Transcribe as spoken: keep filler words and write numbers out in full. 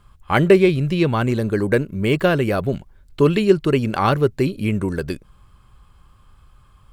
அண்டைய இந்திய மாநிலங்களுடன் மேகாலயாவும் தொல்லியல் துறையின் ஆர்வத்தை ஈண்டுள்ளது.